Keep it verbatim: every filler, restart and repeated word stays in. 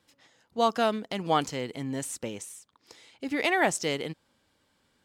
welcome and wanted in this space. If you're interested in